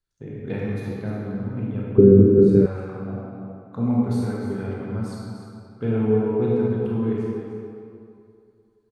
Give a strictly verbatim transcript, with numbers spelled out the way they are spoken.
eh, diagnosticando, ¿no? Y ya poder empezar a ver cómo, cómo empezar a cuidarlo más. Pero cuéntame tú, Bel,